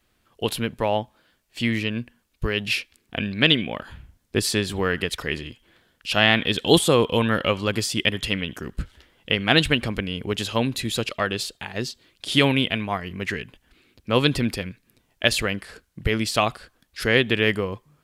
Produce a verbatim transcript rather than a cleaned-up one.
Ultimate Brawl, Fusion, Bridge, and many more. This is where it gets crazy. Cheyenne is also owner of Legacy Entertainment Group, a management company which is home to such artists as Keone and Mari Madrid, Melvin Tim Tim, S-Rank, Bailey Sock, Trey Derego,